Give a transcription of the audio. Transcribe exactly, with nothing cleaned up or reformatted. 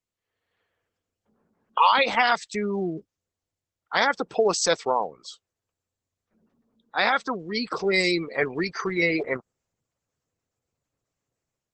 I have to, I have to pull a Seth Rollins. I have to reclaim and recreate and